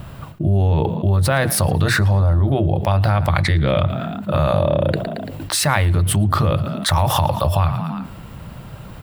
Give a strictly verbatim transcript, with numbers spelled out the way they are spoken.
我我在走的时候呢，如果我帮他把这个呃下一个租客找好的话，